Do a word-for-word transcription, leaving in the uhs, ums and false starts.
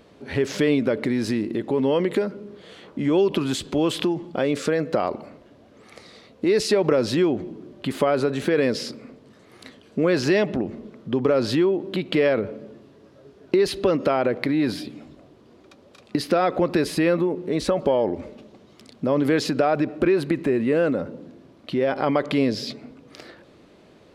refém da crise econômica e outro disposto a enfrentá-lo. Esse é o Brasil que faz a diferença. Um exemplo do Brasil que quer espantar a crise está acontecendo em São Paulo, na Universidade Presbiteriana, que é a Mackenzie.